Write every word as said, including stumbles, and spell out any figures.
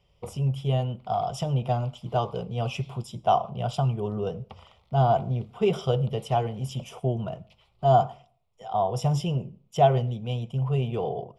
今天呃，像你刚刚提到的，你要去普吉岛，你要上游轮，那你会和你的家人一起出门。那呃，我相信家人里面一定会有